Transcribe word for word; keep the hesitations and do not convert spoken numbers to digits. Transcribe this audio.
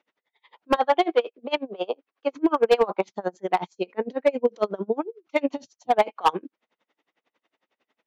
M'adona ben bé que és molt greu aquesta desgràcia que ens ha caigut al damunt sense saber com.